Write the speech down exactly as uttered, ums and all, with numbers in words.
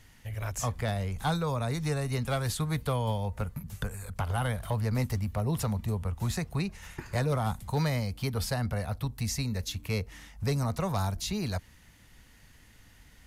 Grazie. Ok, allora io direi di entrare subito per, per parlare ovviamente di Paluzza, motivo per cui sei qui. E allora, come chiedo sempre a tutti i sindaci che vengono a trovarci, la